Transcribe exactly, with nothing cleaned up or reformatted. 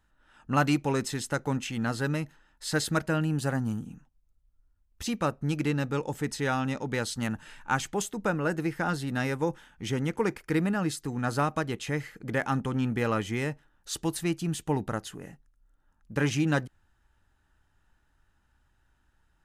Mladý policista končí na zemi se smrtelným zraněním. Případ nikdy nebyl oficiálně objasněn, až postupem let vychází najevo, že několik kriminalistů na západě Čech, kde Antonín Běla žije, s podsvětím spolupracuje. Drží nad